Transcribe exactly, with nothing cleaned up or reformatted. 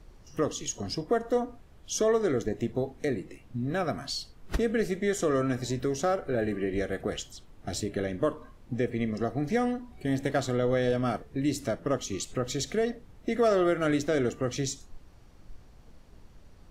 proxies con su puerto, solo de los de tipo Elite, nada más. Y en principio solo necesito usar la librería requests, así que la importo. Definimos la función, que en este caso le voy a llamar lista proxies proxy scrape, y que va a devolver una lista de los proxies